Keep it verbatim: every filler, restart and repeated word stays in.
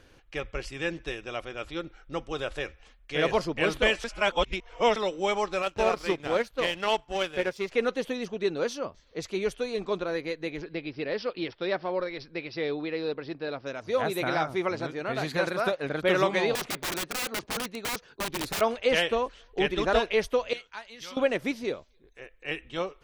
que el presidente de la Federación no puede hacer. Que pero por supuesto. El os los huevos delante por de la reina. Supuesto. Que no puede. Pero si es que no te estoy discutiendo eso. Es que yo estoy en contra de que, de que, de que hiciera eso y estoy a favor de que, de que se hubiera ido de presidente de la Federación ya y de está. que la FIFA le sancionara. Pero, si es que el resto, el resto pero lo que digo es que por detrás los políticos utilizaron esto, que, que utilizaron te... esto en, en yo, su beneficio. Eh, eh, yo